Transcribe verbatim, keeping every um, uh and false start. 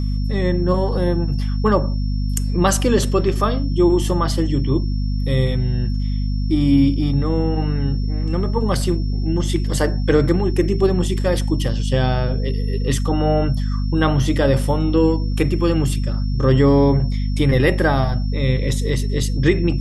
Eh, no, eh, bueno, más que el Spotify, yo uso más el YouTube. eh, y, y no, no me pongo así música, o sea, pero ¿qué, mu- qué tipo de música escuchas? O sea, eh, es como una música de fondo. ¿Qué tipo de música? ¿Rollo tiene letra? Eh, es, es, es rítmica?